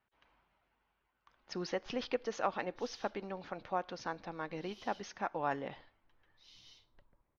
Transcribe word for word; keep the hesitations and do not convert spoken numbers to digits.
Zusätzlich gibt es auch eine Busverbindung von Porto Santa Margherita bis Caorle.